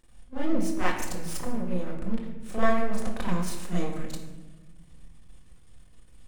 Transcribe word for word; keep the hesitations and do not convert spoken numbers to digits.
When Miss Braxton's school reopened, Florrie was the class favorite.